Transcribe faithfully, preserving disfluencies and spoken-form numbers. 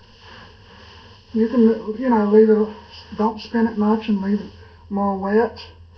You can, you know, leave it, don't spin it much and leave it more wet.